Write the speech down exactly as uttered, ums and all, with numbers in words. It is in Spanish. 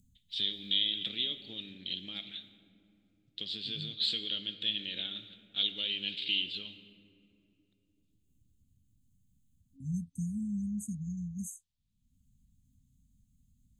se une el río con el mar. Entonces eso seguramente genera algo ahí en el piso.